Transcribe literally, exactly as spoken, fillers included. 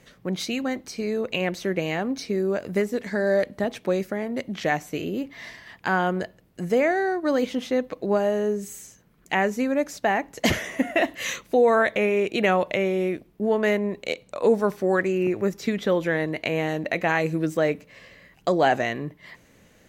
when she went to Amsterdam to visit her Dutch boyfriend, Jesse. Um, their relationship was, as you would expect, for a, you know, a woman over forty with two children and a guy who was like eleven.